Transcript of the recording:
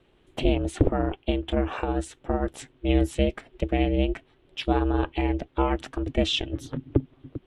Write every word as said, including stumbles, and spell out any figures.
Teams for inter-house sports, music, debating, drama and art competitions.